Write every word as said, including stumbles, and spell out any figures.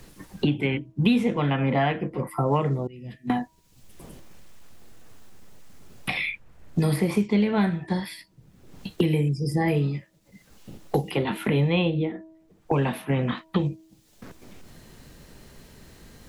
y te dice con la mirada que por favor no digas nada. No sé si te levantas y le dices a ella, o que la frene ella, o la frenas tú.